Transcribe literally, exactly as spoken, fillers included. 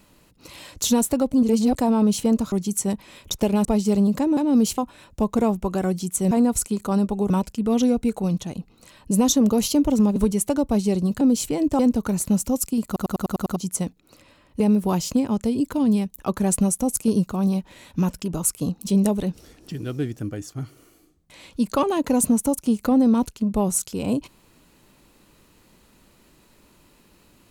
trzynastego października mamy święto Rodzicy, czternastego października mamy święto Pokrow Boga Rodzicy, Hajnowskiej ikony Bogu Matki Bożej Opiekuńczej. Z naszym gościem porozmawiamy dwudziestego października mamy święto, święto Krasnostockiej ikony Rodzicy. Wiemy właśnie o tej ikonie, o krasnostockiej ikonie Matki Boskiej. Dzień dobry. Dzień dobry, witam Państwa. Ikona krasnostockiej ikony Matki Boskiej